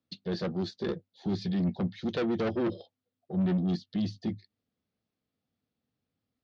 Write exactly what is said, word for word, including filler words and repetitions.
nicht besser wusste, fuhr sie den Computer wieder hoch, um den U S B-Stick